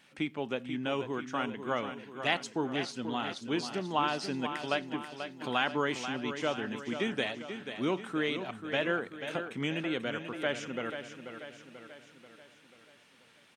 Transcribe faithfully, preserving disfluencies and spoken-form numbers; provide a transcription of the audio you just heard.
people that you know who are trying to grow. That's where wisdom lies. Wisdom lies in the collective collaboration of each other. And if we do that, we'll create a better community, a better profession, a better